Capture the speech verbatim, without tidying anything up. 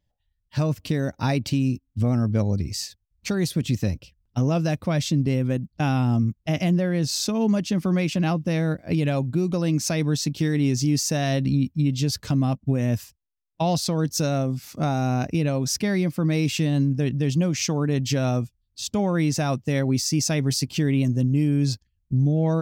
healthcare I T vulnerabilities? Curious what you think. I love that question, David. Um, and, and there is so much information out there. You know, Googling cybersecurity, as you said, you, you just come up with all sorts of, uh, you know, scary information. There, there's no shortage of stories out there. We see cybersecurity in the news more